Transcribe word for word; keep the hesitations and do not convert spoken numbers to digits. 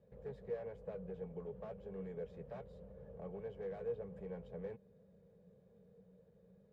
que han estat desenvolupats en universitats, algunes vegades amb finançament